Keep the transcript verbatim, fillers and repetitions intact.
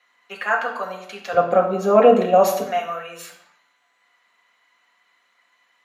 pubblicato con il titolo provvisorio di Lost Memories.